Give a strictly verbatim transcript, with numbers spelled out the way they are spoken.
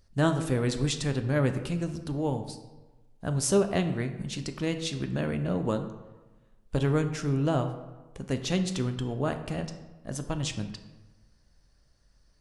Now the fairies wished her to marry the king of the dwarves, and was so angry when she declared she would marry no one but her own true love that they changed her into a white cat as a punishment.